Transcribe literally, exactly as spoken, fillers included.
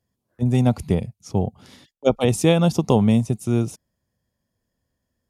全然いなくて、そう。やっぱ エスイーアイ の人と面接